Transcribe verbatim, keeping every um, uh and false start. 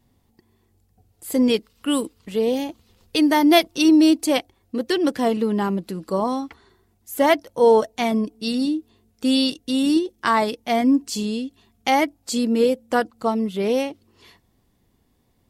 สนิดกรุเรอินเทอร์เน็ตอีเมลเทมตุนมะไคลูนามาดูก็ z o n e d e i n g at gmail dot com เร